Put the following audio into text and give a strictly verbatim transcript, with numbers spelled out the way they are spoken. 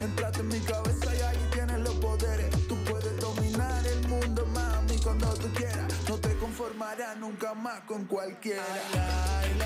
Entraste en mi cabeza y ahí tienes los poderes. Tú puedes dominar el mundo, mami, cuando tú quieras. No te conformarás nunca más con cualquiera. Ay, ay,